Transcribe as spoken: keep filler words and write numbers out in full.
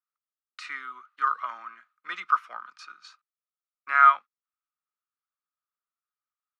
to your own MIDI performances. Now,